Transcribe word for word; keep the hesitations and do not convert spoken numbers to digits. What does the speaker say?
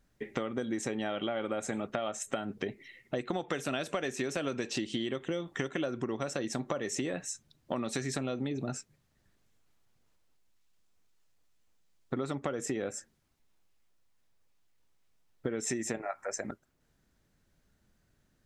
Del diseñador, la verdad, se nota bastante. Hay como personajes parecidos a los de Chihiro, creo, creo que las brujas ahí son parecidas, o no sé si son las mismas. Solo son parecidas, pero sí se nota, se nota.